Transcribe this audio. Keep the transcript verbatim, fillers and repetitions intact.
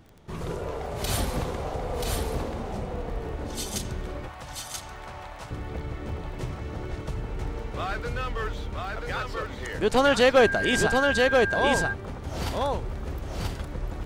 뮤턴을 제거했다. 이사. 뮤턴을 제거했다. 이사. 오.